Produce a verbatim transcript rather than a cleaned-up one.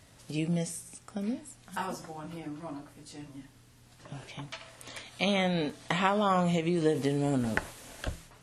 You, Miss Clemens? I was born here in Roanoke, Virginia. Okay. And how long have you lived in Roanoke?